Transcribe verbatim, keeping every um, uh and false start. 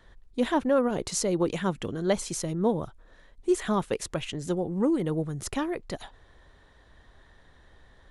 You have no right to say what you have done unless you say more. These half expressions are what ruin a woman's character.